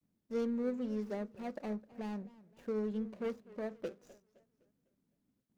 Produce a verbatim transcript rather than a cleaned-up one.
The movies are part of plan to increase profits.